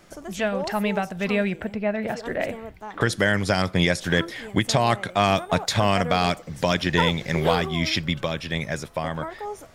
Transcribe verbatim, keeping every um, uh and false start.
So Joe, tell me about the video you put together yesterday. Chris Barron was on with me yesterday. We talk uh, a ton about budgeting and why you should be budgeting as a farmer.